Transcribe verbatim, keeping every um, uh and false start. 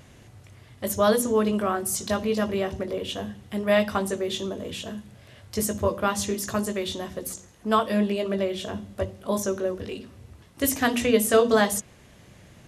as well as awarding grants to W W F Malaysia and Rare Conservation Malaysia to support grassroots conservation efforts not only in Malaysia, but also globally. This country is so blessed